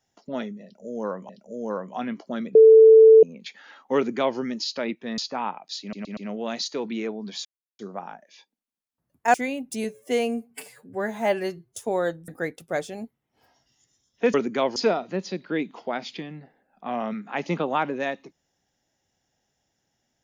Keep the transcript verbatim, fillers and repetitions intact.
employment or or unemployment change, or the government stipend stops, you know, you know, will I still be able to survive? Audrey, do you think we're headed toward the Great Depression? For the government, uh, that's a great question. Um, I think a lot of that